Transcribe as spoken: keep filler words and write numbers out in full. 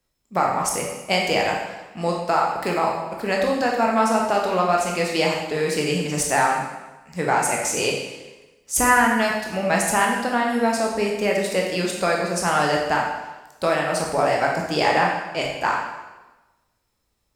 Varmasti, en tiedä. Mutta kyllä, mä, kyllä ne tunteet varmaan saattaa tulla, varsinkin jos viehättyy siitä ihmisestä ja on hyvää seksiä. Säännöt, mun mielestä säännöt on aina hyvä sopia tietysti, että just toi kun sä sanoit, että toinen osapuoli ei vaikka tiedä, että